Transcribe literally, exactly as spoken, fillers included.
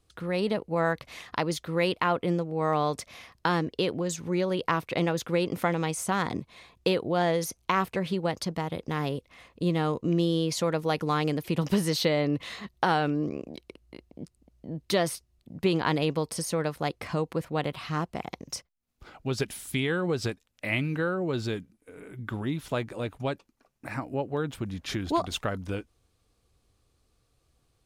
great at work. I was great out in the world. Um, it was really after, and I was great in front of my son. It was after he went to bed at night, you know, me sort of like lying in the fetal position, um, just being unable to sort of like cope with what had happened. Was it fear? Was it anger? Was it uh, grief? Like, like what, how, what words would you choose well, to describe the